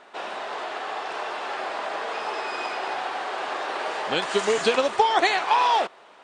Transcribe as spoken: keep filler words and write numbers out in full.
Lindstrom moves into the forehand. Oh!